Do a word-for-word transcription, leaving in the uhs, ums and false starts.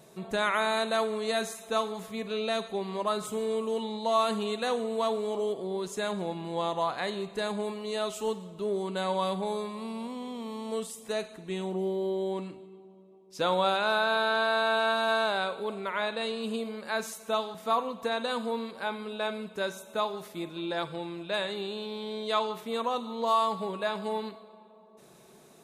تعالوا يستغفر لكم رسول الله لووا رؤوسهم ورأيتهم يصدون وهم مستكبرون سواء عليهم أستغفرت لهم أم لم تستغفر لهم لن يغفر الله لهم